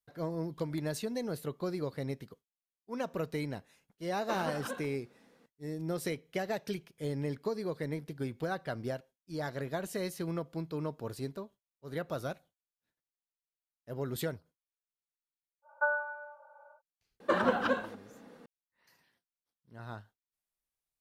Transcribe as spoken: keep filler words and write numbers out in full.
combinación de nuestro código genético, una proteína que haga, este, eh, no sé, que haga clic en el código genético y pueda cambiar y agregarse a ese uno punto uno por ciento, ¿podría pasar? Evolución. Ajá.